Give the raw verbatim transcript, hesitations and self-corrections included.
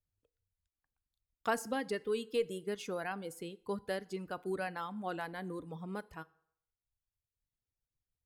قصبہ جتوئی کے دیگر شعراء میں سے کوہتر، جن کا پورا نام مولانا نور محمد تھا،